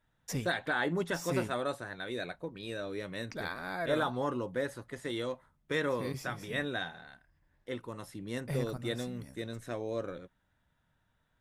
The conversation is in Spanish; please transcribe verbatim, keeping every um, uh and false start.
O Sí, sea, claro, hay muchas cosas sí, sabrosas en la vida, la comida, obviamente, el claro. amor, los besos, qué sé yo, Sí, pero sí, sí. también la, el El conocimiento tiene un, tiene un conocimiento. sabor